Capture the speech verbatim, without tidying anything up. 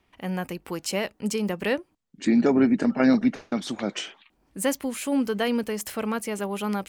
na tej płycie. Dzień dobry. Dzień dobry, witam panią, witam słuchaczy. Zespół Szum, dodajmy, to jest formacja założona